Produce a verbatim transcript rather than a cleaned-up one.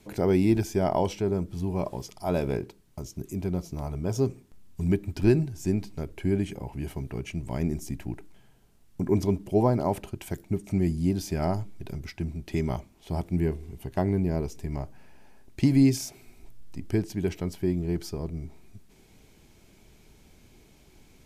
aber jedes Jahr Aussteller und Besucher aus aller Welt. Also eine internationale Messe. Und mittendrin sind natürlich auch wir vom Deutschen Weininstitut. Und unseren Prowein-Auftritt verknüpfen wir jedes Jahr mit einem bestimmten Thema. So hatten wir im vergangenen Jahr das Thema Piwis, die pilzwiderstandsfähigen Rebsorten.